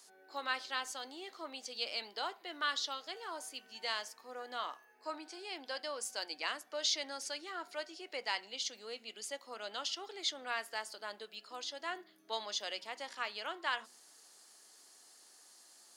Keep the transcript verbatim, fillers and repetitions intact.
کمک رسانی کمیته امداد به مشاغل آسیب دیده از کرونا. کمیته امداد استان یزد با شناسایی افرادی که به دلیل شیوع ویروس کرونا شغلشون را از دست دادند و بیکار شدند، با مشارکت خیران در